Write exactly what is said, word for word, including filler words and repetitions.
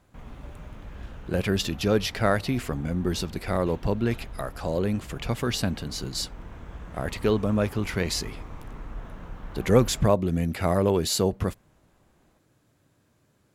Letters to Judge Carthy from members of the Carlow public are calling for tougher sentences. Article by Michael Tracy. The drugs problem in Carlow is so profound